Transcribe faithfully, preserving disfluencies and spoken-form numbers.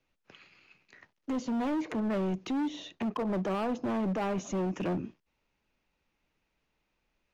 Dizze minsken wenje thús en komme deis nei it deisintrum.